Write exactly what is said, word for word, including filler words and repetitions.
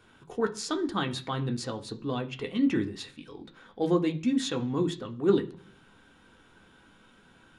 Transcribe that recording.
Courts sometimes find themselves obliged to enter this field, although they do so most unwillingly.